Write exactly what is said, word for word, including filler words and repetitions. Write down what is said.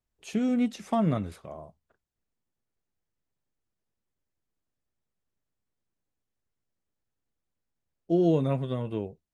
中日ファンなんですか？おおー、なるほど、なるほど。